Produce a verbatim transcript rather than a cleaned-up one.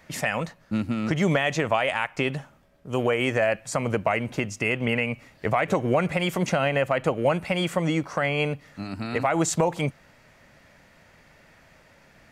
found. Mm-hmm. Could you imagine if I acted the way that some of the Biden kids did? Meaning, if I took one penny from China, if I took one penny from the Ukraine, mm-hmm. if I was smoking